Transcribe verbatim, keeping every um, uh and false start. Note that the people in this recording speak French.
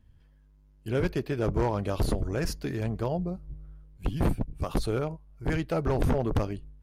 Il avait été d'abord un garçon leste et ingambe, vif, farceur, véritable enfant de Paris.